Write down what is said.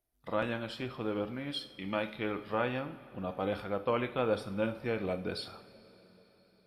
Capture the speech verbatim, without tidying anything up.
Ryan es hijo de Bernice y Michael Ryan, una pareja católica de ascendencia irlandesa.